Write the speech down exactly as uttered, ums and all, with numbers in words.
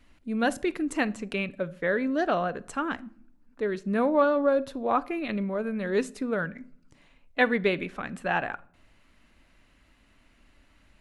You must be content to gain a very little at a time. There is no royal road to walking any more than there is to learning. Every baby finds that out.